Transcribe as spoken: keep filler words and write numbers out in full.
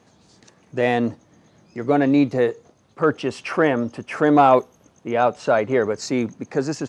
then you're going to need to purchase trim to trim out the outside here. But see, because this is